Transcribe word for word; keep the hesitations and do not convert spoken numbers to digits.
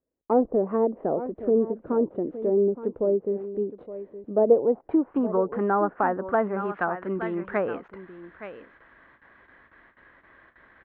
Arthur had felt a twinge of conscience during Mister Poyser's speech, but it was too feeble to nullify the pleasure he felt in being praised.